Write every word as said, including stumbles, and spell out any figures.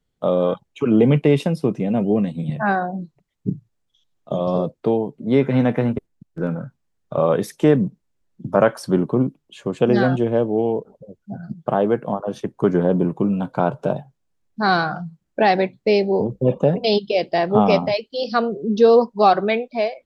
अ, जो लिमिटेशंस होती है ना वो नहीं है। हाँ। अ, तो ये कहीं ना कहीं रीजन है। अ, इसके बरक्स बिल्कुल सोशलिज्म हाँ। जो है वो हाँ। प्राइवेट ओनरशिप को जो है बिल्कुल नकारता है। हाँ, प्राइवेट पे वो वो कहता है। नहीं कहता है, वो कहता हाँ। है कि हम जो गवर्नमेंट है